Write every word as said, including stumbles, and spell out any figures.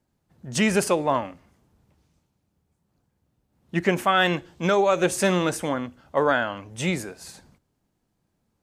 Jesus alone. You can find no other sinless one around. Jesus.